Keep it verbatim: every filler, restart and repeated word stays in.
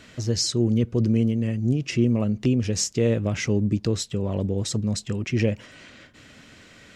sú nepodmienené ničím, len tým, že ste vašou bytosťou alebo osobnosťou. Čiže